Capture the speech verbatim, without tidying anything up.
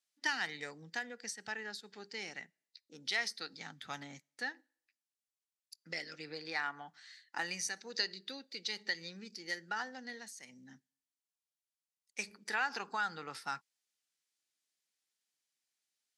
taglio, un taglio che separi dal suo potere. Il gesto di Antoinette, beh, lo riveliamo, all'insaputa di tutti getta gli inviti del ballo nella Senna. E tra l'altro quando lo fa?